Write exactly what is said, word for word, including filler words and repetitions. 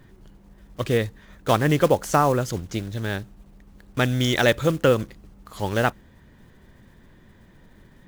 โอเคก่อนหน้านี้ก็บอกเศร้าแล้วสมจริงใช่ไหมมันมีอะไรเพิ่มเติมของระดับ